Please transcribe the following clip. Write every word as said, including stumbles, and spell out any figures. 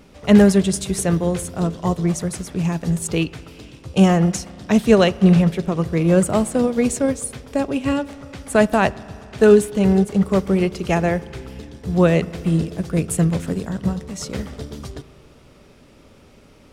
And those are just two symbols of all the resources we have in the state. And I feel like New Hampshire Public Radio is also a resource that we have. So I thought those things incorporated together would be a great symbol for the Art Month this year.